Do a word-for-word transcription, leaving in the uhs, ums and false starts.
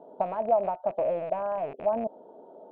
สามารถยอมรับกับตัวเองได้ว่า